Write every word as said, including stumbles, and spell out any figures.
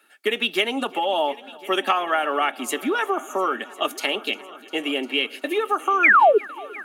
Going to be getting the ball for the Colorado Rockies. Have you ever heard of tanking in the N B A? Have you ever heard